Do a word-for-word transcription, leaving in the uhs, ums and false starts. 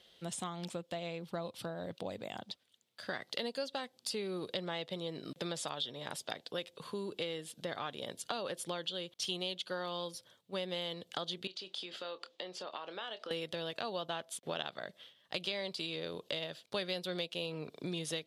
the songs that they wrote for a boy band. Correct. And it goes back to, in my opinion, the misogyny aspect. Like, who is their audience? Oh, it's largely teenage girls, women, L G B T Q folk. And so automatically they're like, oh, well, that's whatever. I guarantee you, if boy bands were making music